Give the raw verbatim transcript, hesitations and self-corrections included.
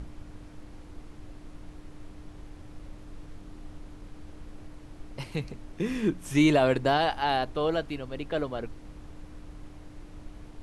Sí, la verdad, a todo Latinoamérica lo marcó.